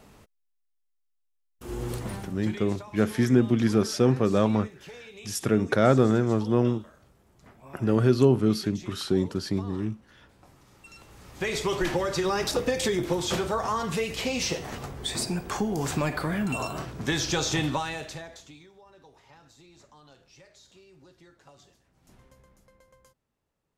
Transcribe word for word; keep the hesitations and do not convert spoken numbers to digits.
Também, então, já fiz nebulização para dar uma destrancada, né? Mas não, não resolveu cem por cento, assim. Né? Facebook reports he likes the picture you posted of her on vacation. She's in the pool with my grandma. This just in via text. Do you want to go halvesies on a jet ski with your cousin?